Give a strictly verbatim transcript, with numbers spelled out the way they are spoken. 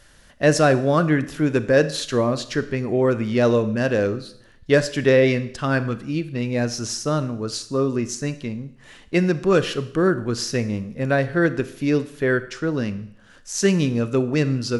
As I wandered through the bedstraws, tripping o'er the yellow meadows, yesterday in time of evening, as the sun was slowly sinking, in the bush a bird was singing, and I heard the fieldfare trilling, singing of the whims of